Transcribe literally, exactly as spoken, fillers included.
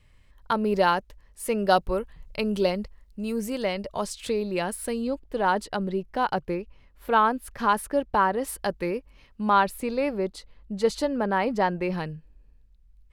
ਅਮੀਰਾਤ, Singapore, England, New Zealand, Australia, ਸੰਯੁਕਤ ਰਾਜ America ਅਤੇ France ਖ਼ਾਸਕਰ ਪੈਰਿਸ ਅਤੇ ਮਾਰਸੀਲੇ ਵਿੱਚ ਜਸ਼ਨ ਮਨਾਏ ਜਾਂਦੇ ਹਨ।